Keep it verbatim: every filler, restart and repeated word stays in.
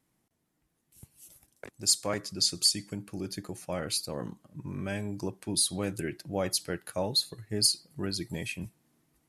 Despite the subsequent political firestorm, Manglapus weathered widespread calls for his resignation.